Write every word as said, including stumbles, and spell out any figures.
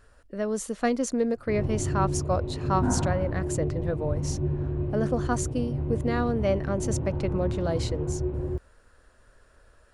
There was the faintest mimicry of his half-Scotch, half-Australian accent in her voice, a little husky, with now and then unsuspected modulations.